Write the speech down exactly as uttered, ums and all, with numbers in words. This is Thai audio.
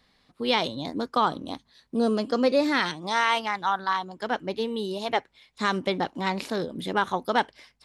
ผู้ใหญ่อย่างเงี้ยเมื่อก่อนอย่างเงี้ยเงินมันก็ไม่ได้หาง่ายงานออนไลน์มันก็แบบไม่ได้มีให้แบบทำเป็นแบบงานเสริมใช่ป่ะเขาก็แบบ